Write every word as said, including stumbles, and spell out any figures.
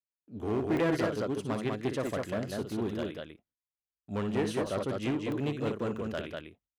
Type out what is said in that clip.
घोव पिड्यार जातकूच मागीर तिच्या फाटल्यान सती वयताली, म्हणजे स्वताचो जीव अग्नीक अर्पण करताली.